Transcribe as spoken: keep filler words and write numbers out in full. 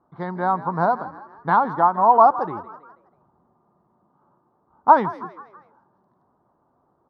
He came down from heaven. Now he's gotten all uppity. I mean,